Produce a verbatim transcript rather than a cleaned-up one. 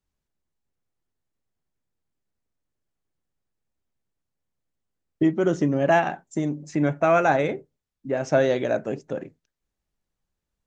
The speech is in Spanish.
Sí, pero si no era, si, si no estaba la E, ya sabía que era Toy Story.